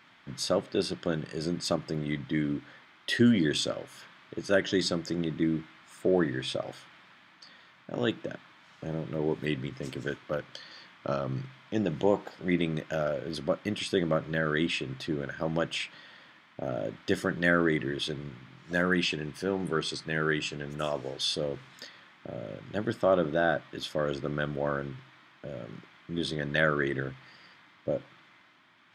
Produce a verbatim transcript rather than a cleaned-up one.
And self-discipline isn't something you do to yourself. It's actually something you do for yourself. I like that. I don't know what made me think of it, but um, in the book, reading uh, is about interesting about narration too, and how much uh, different narrators and narration in film versus narration in novels. So, uh, never thought of that as far as the memoir and um, using a narrator, but